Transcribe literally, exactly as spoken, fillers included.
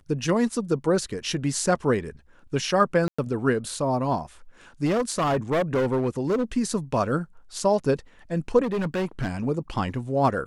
The joints of the brisket should be separated, the sharp ends of the ribs sawed off, the outside rubbed over with a little piece of butter, salt it, and put it in a bake pan with a pint of water.